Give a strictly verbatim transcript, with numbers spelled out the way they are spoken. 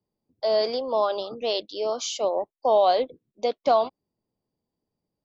early morning radio show called The Tom